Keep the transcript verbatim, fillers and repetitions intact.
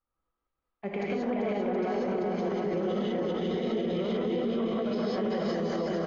Aquesta